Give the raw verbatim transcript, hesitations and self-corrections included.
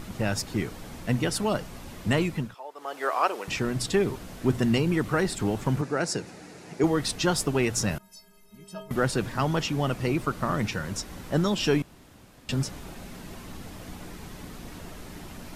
TaskQ. And guess what? Now you can call them on your auto insurance too, with the Name Your Price tool from Progressive. It works just the way it sounds. You tell Progressive how much you want to pay for car insurance, and they'll show you options